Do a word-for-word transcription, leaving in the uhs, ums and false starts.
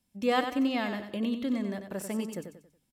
വിദ്യാർത്ഥിനിയാണ് എണീറ്റുനിന്ന് പ്രസംഗിച്ചത്.